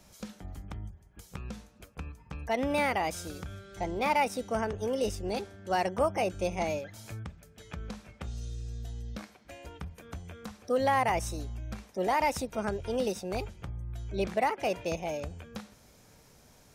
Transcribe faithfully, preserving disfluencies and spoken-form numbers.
कन्या राशि। कन्या राशि को हम इंग्लिश में वर्गो कहते हैं। तुला राशि। तुला राशि को हम इंग्लिश में लिब्रा कहते हैं।